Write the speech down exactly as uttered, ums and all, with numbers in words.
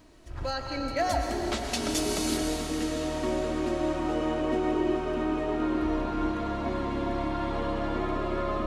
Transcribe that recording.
Fucking go!